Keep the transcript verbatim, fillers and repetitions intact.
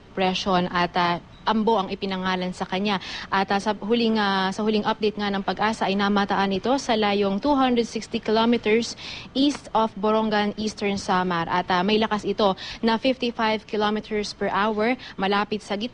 Presyon at uh, Ambo ang ipinangalan sa kanya. At uh, sa huling uh, sa huling update nga ng Pag-asa ay namataan ito sa layong two hundred sixty kilometers east of Borongan, Eastern Samar. At uh, may lakas ito na fifty-five kilometers per hour malapit sa gitna